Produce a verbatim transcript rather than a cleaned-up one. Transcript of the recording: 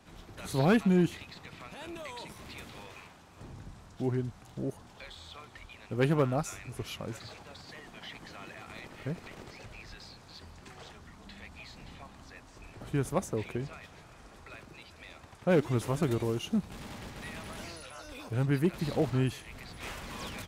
Das war ich nicht. Wohin? Hoch. Da wäre ich aber nass. Das ist doch scheiße. Okay. Ach, hier ist Wasser, okay. Ah, hier kommt das Wassergeräusch. Ja, dann beweg dich auch nicht.